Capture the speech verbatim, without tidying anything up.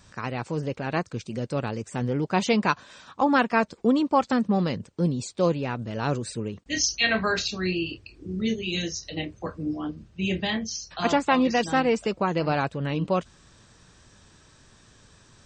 care a fost declarat câștigător Alexandru Lukashenko, au marcat un important moment în istoria Belarusului. Această aniversare este cu adevărat una importantă.